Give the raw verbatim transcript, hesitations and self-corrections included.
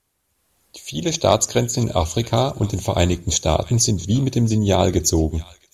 Viele Staatsgrenzen in Afrika und den Vereinigten Staaten sind wie mit dem Lineal gezogen.